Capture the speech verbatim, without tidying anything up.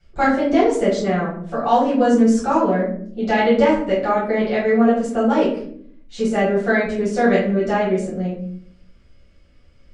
Parfendemsich now, for all he was no scholar, he died a death that God grant every one of us the like, she said, referring to a servant who had died recently.